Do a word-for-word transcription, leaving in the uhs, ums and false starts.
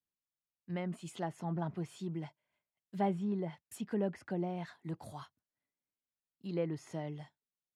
Même si cela semble impossible, Vasile, psychologue scolaire, le croit. Il est le seul,